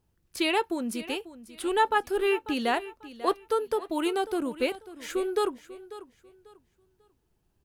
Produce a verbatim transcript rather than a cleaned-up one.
চেরাপুঞ্জিতে চুনাপাথরের tiller অত্যন্ত পরিণত রূপের সুন্দর